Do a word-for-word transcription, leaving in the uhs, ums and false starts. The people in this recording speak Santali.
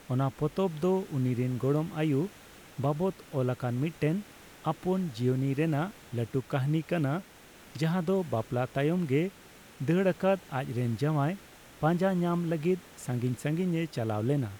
ᱚᱱᱟ ᱯᱚᱛᱚᱵ ᱫᱚ ᱩᱱᱤᱨᱮᱱ ᱜᱚᱲᱚᱢ ᱟᱭᱩ ᱵᱟᱵᱚᱛ ᱚᱞᱟᱠᱟᱱ ᱢᱤᱫᱴᱮᱱ ᱟᱯᱚᱱ ᱡᱤᱭᱚᱱᱤ ᱨᱮᱱᱟᱜ ᱞᱟᱹᱴᱩ ᱠᱟᱹᱦᱱᱤ ᱠᱟᱱᱟ, ᱡᱟᱦᱟᱸ ᱫᱚ ᱵᱟᱯᱞᱟ ᱛᱟᱭᱚᱢ ᱜᱮ ᱫᱟᱹᱲ ᱟᱠᱟᱫ ᱟᱡᱨᱮᱱ ᱡᱟᱣᱟᱭ ᱯᱟᱸᱡᱟ ᱧᱟᱢ ᱞᱟᱹᱜᱤᱫ ᱥᱟᱹᱜᱤᱧ ᱥᱟᱹᱜᱤᱧ ᱮ ᱪᱟᱞᱟᱣ ᱞᱮᱱᱟ ᱾